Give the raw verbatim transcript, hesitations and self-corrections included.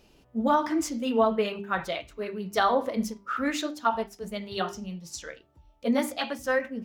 Welcome to the Wellbeing Project, where we delve into crucial topics within the yachting industry. In this episode, we